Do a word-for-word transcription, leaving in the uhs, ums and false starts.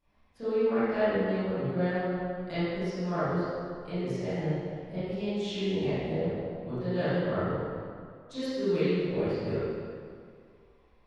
So he marked out again with the ground and put some marbles in his hand and began shooting at them with another marble, just the way the boys do.